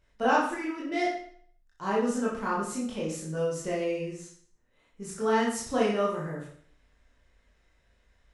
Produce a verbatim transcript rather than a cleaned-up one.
But I'm free to admit, I wasn't a promising case in those days. His glance played over her